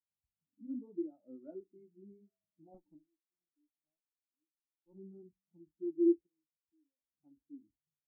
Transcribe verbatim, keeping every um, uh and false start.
Even though they are a relatively small community, they have prominent contributions to the country.